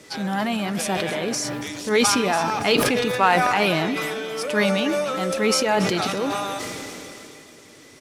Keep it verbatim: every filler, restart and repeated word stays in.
to nine a m Saturdays, three C R eight fifty-five a m, streaming and three C R digital